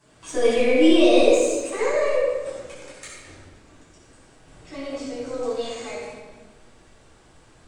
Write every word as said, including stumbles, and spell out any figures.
So here he is. Hi. Trying to make a little name card.